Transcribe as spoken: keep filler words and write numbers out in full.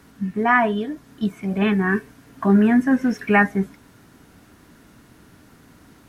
Blair y Serena comienzan sus clases.